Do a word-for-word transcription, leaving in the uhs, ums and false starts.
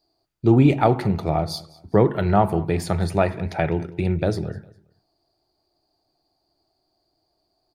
Louis Auchincloss wrote a novel based on his life entitled "The Embezzler".